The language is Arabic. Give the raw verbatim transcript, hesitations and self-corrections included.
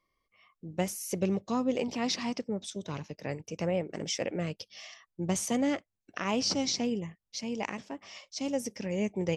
بس بالمقابل انت عايشه حياتك مبسوطه، على فكره انت تمام، انا مش فارق معاكي. بس انا عايشه شايله شايله عارفه، شايله ذكريات